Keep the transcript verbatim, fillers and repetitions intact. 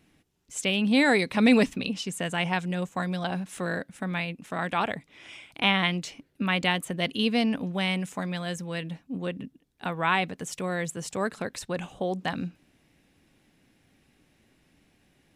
staying here or you're coming with me. She says, I have no formula for, for my for our daughter. And my dad said that even when formulas would would arrive at the stores, the store clerks would hold them